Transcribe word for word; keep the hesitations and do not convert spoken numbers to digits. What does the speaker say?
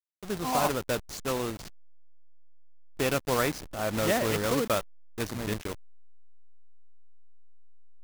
There's a oh. side of it that still is better for racing. I have no yeah, clue really, could. but there's a potential.